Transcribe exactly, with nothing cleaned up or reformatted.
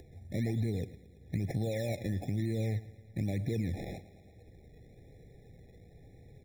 and they do it. And it's raw, and it's real, and my goodness.